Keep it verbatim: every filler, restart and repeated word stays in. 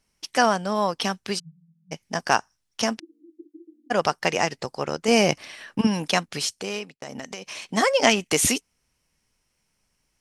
氷川のキャンプ場で、なんか、キャンプ場ばっかりあるところで、うん、キャンプして、みたいな。で、何がいいってスイ